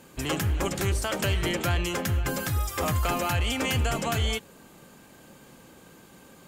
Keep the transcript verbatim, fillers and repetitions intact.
उठ सटैले बानी अकवारी में दबाई